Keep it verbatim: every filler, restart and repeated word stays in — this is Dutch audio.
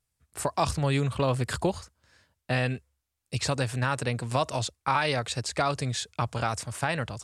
voor acht miljoen geloof ik gekocht. En ik zat even na te denken, wat als Ajax het scoutingsapparaat van Feyenoord had